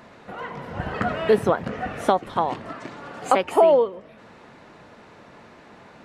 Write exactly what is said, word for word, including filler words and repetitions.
This one, so tall, sexy. A pole.